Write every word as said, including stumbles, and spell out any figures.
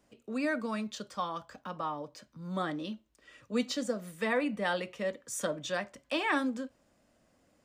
We are going to talk about money, which is a very delicate subject, and